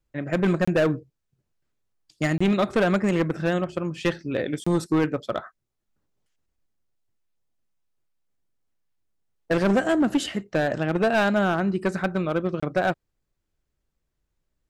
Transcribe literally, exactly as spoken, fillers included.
يعني بحب المكان ده قوي. يعني دي من اكتر الاماكن اللي بتخليني اروح شرم الشيخ، ل- لسوهو سكوير ده بصراحه. الغردقه ما فيش حته، الغردقه انا عندي كذا حد من قرايبي في الغردقه.